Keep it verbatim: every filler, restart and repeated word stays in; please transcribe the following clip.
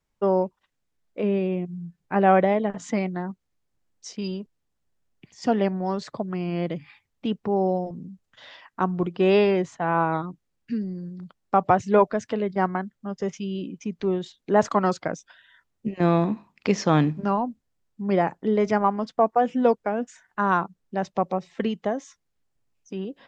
eh, a la hora de la cena, sí, solemos comer tipo hamburguesa, papas locas que le llaman, no sé si, si tú las conozcas, No, ¿qué son? ¿no? Mira, le llamamos papas locas a las papas fritas, ¿sí?